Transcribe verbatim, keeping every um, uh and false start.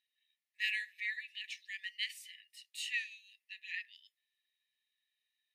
that are very much reminiscent to the Bible.